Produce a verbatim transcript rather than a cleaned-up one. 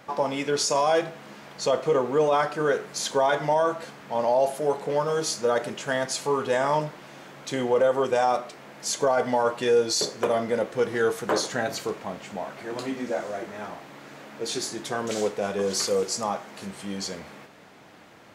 on either side. So I put a real accurate scribe mark on all four corners that I can transfer down to whatever that scribe mark is that I'm going to put here for this transfer punch mark. Here, let me do that right now. Let's just determine what that is so it's not confusing.